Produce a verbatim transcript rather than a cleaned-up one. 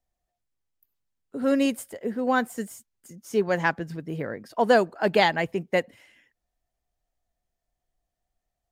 who needs to, who wants to see what happens with the hearings? Although, again, I think that